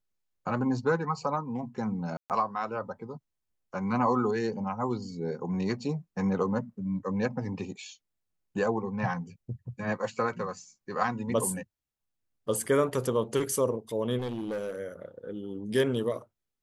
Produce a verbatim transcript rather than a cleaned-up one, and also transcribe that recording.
انا بالنسبه لي مثلا ممكن العب معاه لعبه كده، ان انا اقول له ايه، انا عاوز امنيتي ان الامنيات إن الامنيات ما تنتهيش. دي اول امنيه عندي، يعني ما يبقاش ثلاثه بس، يبقى عندي مية بس امنيه. بس كده انت تبقى بتكسر قوانين ال- الجني بقى.